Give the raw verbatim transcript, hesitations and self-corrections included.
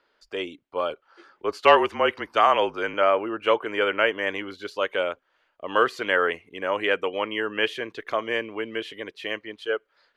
State. But let's start with Mike Macdonald. And uh, we were joking the other night, man. He was just like a, a mercenary. You know, he had the one-year mission to come in, win Michigan a championship,